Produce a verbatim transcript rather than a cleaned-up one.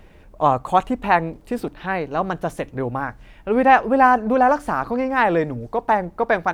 คอร์สที่แพงที่สุดให้แล้วมันจะเสร็จเร็วมากเวลาเวลาดูแลรักษาก็ง่ายๆเลยหนูก็แปรงก็แปรงฟัน